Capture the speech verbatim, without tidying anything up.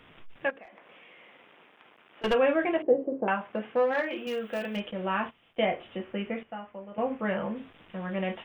Okay. So the way we're going to finish this off, before you go to make your last stitch, just leave yourself a little room, and we're going to